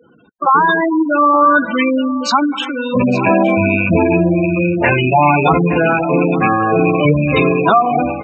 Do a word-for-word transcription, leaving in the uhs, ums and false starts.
find your dreams come true. And I wonder if you know